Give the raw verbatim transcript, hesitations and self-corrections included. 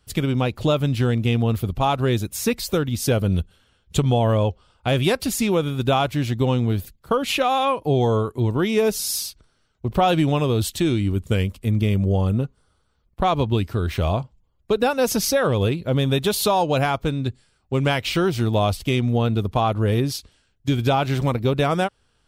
It's going to be Mike Clevenger in game one for the Padres at six thirty-seven tomorrow. I have yet to see whether the Dodgers are going with Kershaw or Urias. Would probably be one of those two, you would think, in game one. Probably Kershaw, but not necessarily. I mean, they just saw what happened when Max Scherzer lost game one to the Padres. Do the Dodgers want to go down there?